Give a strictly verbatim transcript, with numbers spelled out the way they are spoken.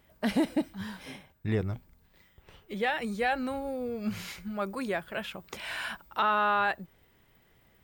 Лена. Я, я, ну, могу я, хорошо. А,